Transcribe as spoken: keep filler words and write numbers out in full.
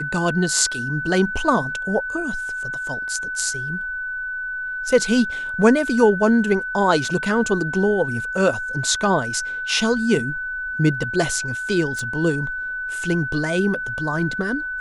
The gardener's scheme blame plant or earth for the faults that seem. Said he, whenever your wondering eyes look out on the glory of earth and skies, shall you, mid the blessing of fields abloom, fling blame at the blind man?